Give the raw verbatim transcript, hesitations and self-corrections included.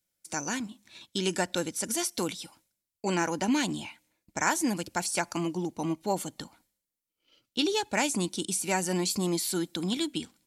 столами или готовиться к застолью. У народа мания – праздновать по всякому глупому поводу. Илья праздники и связанную с ними суету не любил